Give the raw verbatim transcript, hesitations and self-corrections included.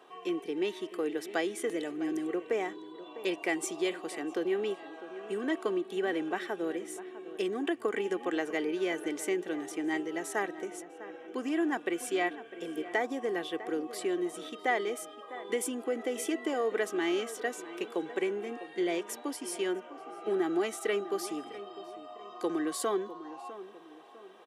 entre México y los países de la Unión Europea, el canciller José Antonio Meade y una comitiva de embajadores, en un recorrido por las galerías del Centro Nacional de las Artes, pudieron apreciar el detalle de las reproducciones digitales de cincuenta y siete obras maestras que comprenden la exposición Una muestra imposible, como lo son